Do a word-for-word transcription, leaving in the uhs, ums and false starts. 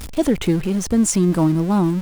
Hitherto he has been seen going alone,